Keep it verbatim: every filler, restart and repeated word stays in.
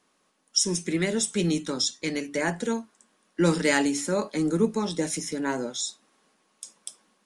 Sus primeros pinitos en el teatro los realizó en grupos de aficionados.